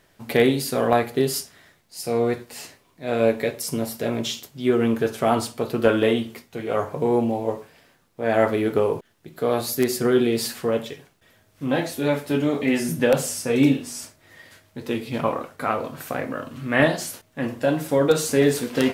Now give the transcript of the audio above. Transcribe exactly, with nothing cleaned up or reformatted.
case or like this, so it uh, gets not damaged during the transport to the lake, to your home or wherever you go, because this really is fragile. Next we have to do is the sails. We take our carbon fiber mast, and then for the sails we take